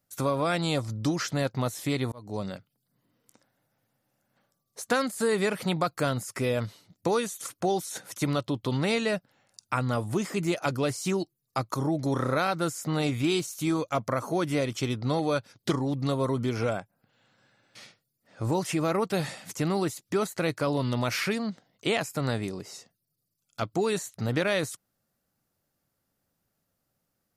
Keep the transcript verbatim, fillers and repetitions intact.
Повествование в душной атмосфере вагона. Станция Верхнебаканская. Поезд вполз в темноту туннеля, а на выходе огласил округу радостной вестью о проходе очередного трудного рубежа. В Волчьи ворота втянулась пестрая колонна машин и остановилась. А поезд, набирая скорость,